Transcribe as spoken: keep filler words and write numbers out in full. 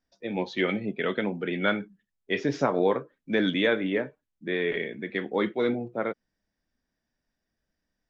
emociones y creo que nos brindan ese sabor del día a día, de, de que hoy podemos estar